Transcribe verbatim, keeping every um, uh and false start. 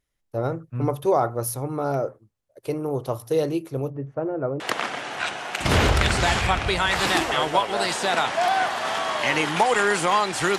تمام، هم مم. بتوعك بس هم كأنه تغطية ليك لمدة سنة لو انت. Is that puck behind the net now? What will they set up? And he motors on through